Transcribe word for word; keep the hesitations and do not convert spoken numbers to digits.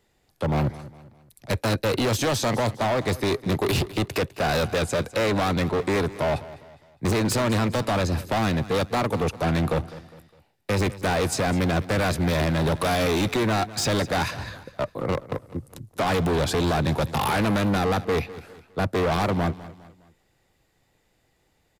Että, että jos jossain kohtaa oikeasti niin kuin itkettää ja tiedätkö, että ei vaan niin kuin irtoa, niin siinä, se on ihan totaalisen fine, että ei ole tarkoituskaan niin kuin esittää itseään minä teräsmiehenä, joka ei ikinä selkä taivu ja sillä niin kuin, että aina mennään läpi, läpi ja harmaan